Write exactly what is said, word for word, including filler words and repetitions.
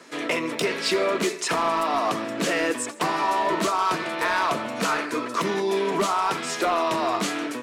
And get your guitar, let's all rock out like a cool rock star.